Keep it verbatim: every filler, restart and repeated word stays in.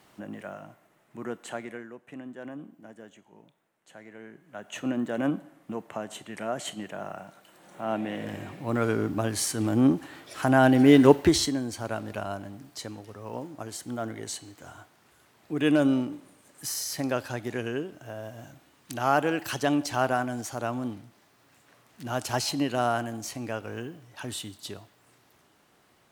느니라. 무릇 자기를 높이는 자는 낮아지고 자기를 낮추는 자는 높아지리라 하시니라. 아멘. 오늘 말씀은 하나님이 높이시는 사람이라는 제목으로 말씀 나누겠습니다. 우리는 생각하기를 에, 나를 가장 잘 아는 사람은 나 자신이라는 생각을 할 수 있죠.